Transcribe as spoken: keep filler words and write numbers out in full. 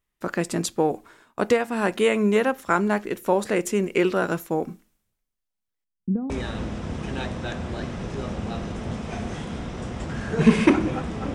fra Christiansborg, og derfor har regeringen netop fremlagt et forslag til en ældrereform. No. Yeah,